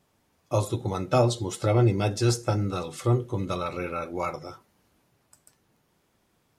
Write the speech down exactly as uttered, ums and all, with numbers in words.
Els documentals mostraven imatges tant del front com de la rereguarda.